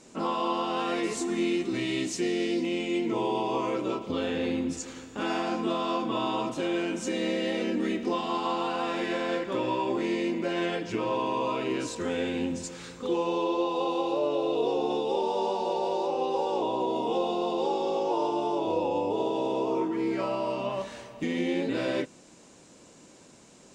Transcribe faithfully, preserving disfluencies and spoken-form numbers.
Fly sweetly singing o'er the plains, and the mountains in reply, echoing their joyous strains. Gloria in